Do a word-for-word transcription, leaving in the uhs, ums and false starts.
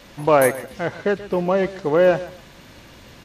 Bike, I had to make the